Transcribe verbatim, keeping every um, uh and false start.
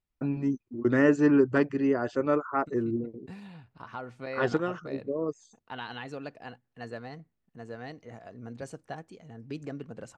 عني ونازل بجري عشان الحق ال... حرفيا عشان الحق حرفيا. الباص. انا انا عايز اقول لك، انا انا زمان انا زمان المدرسه بتاعتي، انا البيت جنب المدرسه